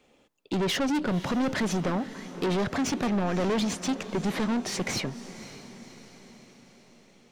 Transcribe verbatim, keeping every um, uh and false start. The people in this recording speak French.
Il est choisi comme premier président et gère principalement la logistique des différentes sections.